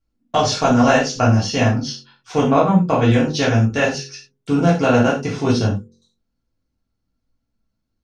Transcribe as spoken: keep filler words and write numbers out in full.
Els fanalets venecians formaven pavellons gegantescs d'una claredat difusa.